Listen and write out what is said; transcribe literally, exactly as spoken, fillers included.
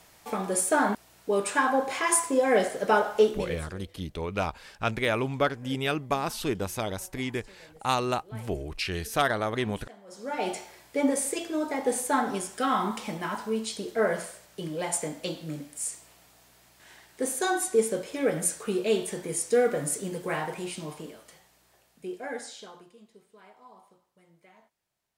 from the sun will travel past the Earth about eight minutes. È arricchito da Andrea Lombardini al basso e da Sara Stride alla voce. Sara l'avremo tra... was right, then the signal that the sun is gone cannot reach the Earth in less than eight minutes. The sun's disappearance creates a disturbance in the gravitational field. The Earth shall begin to fly off when that